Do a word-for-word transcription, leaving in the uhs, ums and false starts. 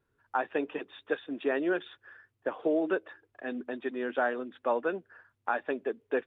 I think it's disingenuous to hold it in Engineers Island's building. I think that the